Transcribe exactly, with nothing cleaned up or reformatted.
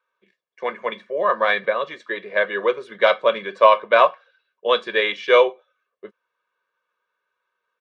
twenty twenty-four. I'm Ryan Ballengee. It's great to have you here with us. We've got plenty to talk about on today's show.